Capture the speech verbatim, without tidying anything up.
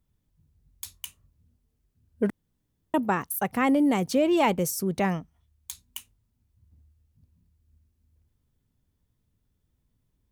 Raba tsakanin Najeriya da Sudan.